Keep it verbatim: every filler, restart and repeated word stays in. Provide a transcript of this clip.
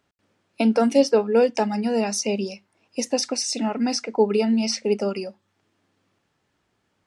Entonces dobló el tamaño de la serie, estas cosas enormes que cubrían mi escritorio.